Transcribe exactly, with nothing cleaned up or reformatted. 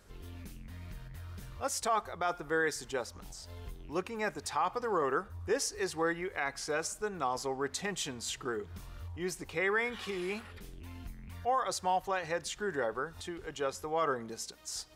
Let's talk about the various adjustments. Looking at the top of the rotor, this is where you access the nozzle retention screw. Use the K-ring key or a small flathead screwdriver to adjust the watering distance.